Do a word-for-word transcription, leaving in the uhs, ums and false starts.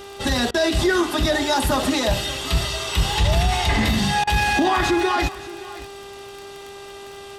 Thank you for getting us up here. Watch you guys.